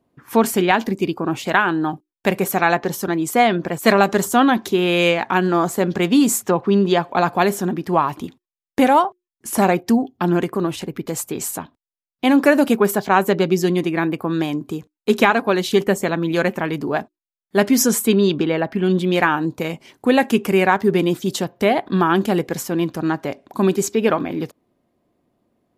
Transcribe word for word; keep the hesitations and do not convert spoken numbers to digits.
forse gli altri ti riconosceranno, perché sarà la persona di sempre, sarà la persona che hanno sempre visto, quindi alla quale sono abituati. Però sarai tu a non riconoscere più te stessa. E non credo che questa frase abbia bisogno di grandi commenti. È chiaro quale scelta sia la migliore tra le due. La più sostenibile, la più lungimirante, quella che creerà più beneficio a te, ma anche alle persone intorno a te, come ti spiegherò meglio.